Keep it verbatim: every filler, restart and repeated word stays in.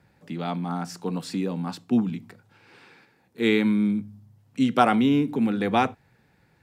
más conocida o más pública. Eh, y para mí, como el debate